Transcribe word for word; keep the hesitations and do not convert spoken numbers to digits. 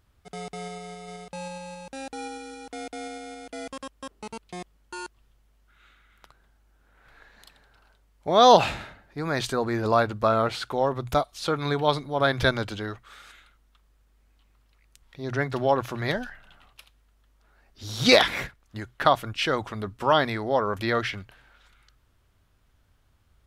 Well, you may still be delighted by our score, but that certainly wasn't what I intended to do. Can you drink the water from here? Yuck! You cough and choke from the briny water of the ocean.